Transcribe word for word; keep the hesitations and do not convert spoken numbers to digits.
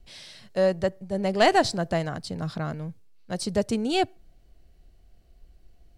Da, da ne gledaš na taj način na hranu. Znači da ti nije